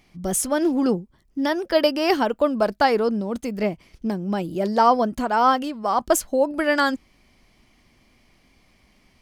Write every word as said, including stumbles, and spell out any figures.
ಬಸವನ್ ಹುಳು ನನ್ ಕಡೆಗೇ ಹರ್ಕೊಂಡ್ ಬರ್ತಾ ಇರೋದ್ ನೋಡ್ತಿದ್ರೆ ನಂಗ್ ಮೈಯೆಲ್ಲ ಒಂಥರಾ ಆಗಿ ವಾಪಸ್ ಹೋಗ್ಬಿಡಣ ಅನ್ಸ್ತಿದೆ.